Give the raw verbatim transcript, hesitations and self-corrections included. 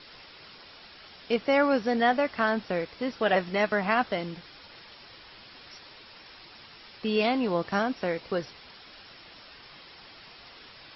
If there was another concert, this would have never happened. The annual concert was